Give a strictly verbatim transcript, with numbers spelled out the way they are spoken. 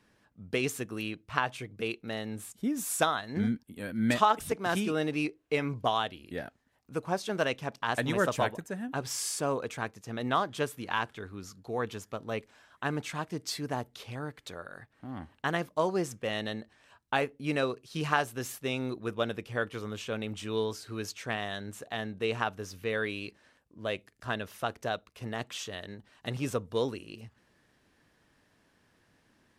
basically Patrick Bateman's He's, son. M- ma- Toxic masculinity he, embodied. Yeah. The question that I kept asking myself... And you myself, were attracted to him? I was so attracted to him. And not just the actor who's gorgeous, but like I'm attracted to that character. Huh. And I've always been. And I, you know, he has this thing with one of the characters on the show named Jules, who is trans. And they have this very like kind of fucked up connection. And he's a bully.